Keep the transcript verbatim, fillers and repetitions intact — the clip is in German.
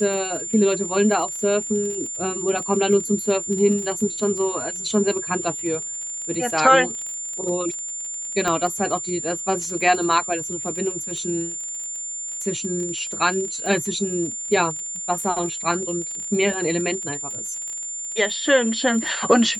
viele Leute wollen da auch surfen ähm, oder kommen da nur zum Surfen hin. Das ist schon so, es ist schon sehr bekannt dafür, würde ich ja, sagen. Toll. Und genau, das ist halt auch die, das, was ich so gerne mag, weil das so eine Verbindung zwischen, zwischen Strand, äh, zwischen ja, Wasser und Strand und mehreren Elementen einfach ist. Ja, schön, schön. Und